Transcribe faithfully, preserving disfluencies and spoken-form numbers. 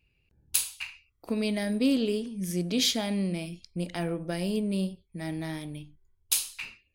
kumi na mbili zidisha nne ni arobaini na nane.